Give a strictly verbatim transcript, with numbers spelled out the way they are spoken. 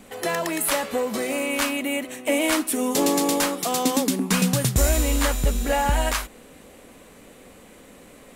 Now we separated in two. Oh, when we was burning up the block.